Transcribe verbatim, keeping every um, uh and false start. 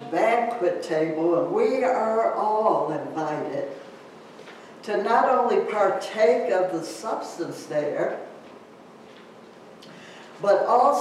banquet table, and we are all invited to not only partake of the substance there, but also